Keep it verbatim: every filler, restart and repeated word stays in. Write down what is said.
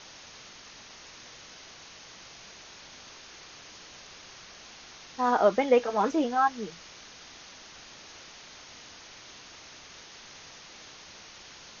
À, ở bên đấy có món gì ngon nhỉ?